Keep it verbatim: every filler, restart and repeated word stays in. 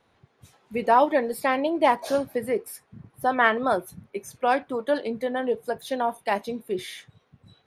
Without understanding the actual physics, some animals exploit total internal reflection of catching fish.